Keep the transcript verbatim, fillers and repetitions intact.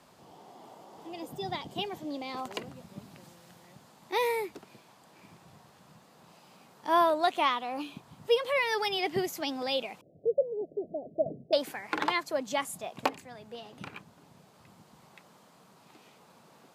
I'm gonna steal that camera from you, Mal. Oh, look at her. We can put her in the Winnie the Pooh swing later. We can just keep that safer. I'm gonna have to adjust it because it's really big.